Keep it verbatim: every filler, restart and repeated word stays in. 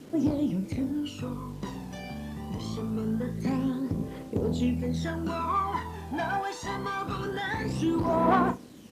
我也有听说，有什么的他有几分像我，那为什么不能是我？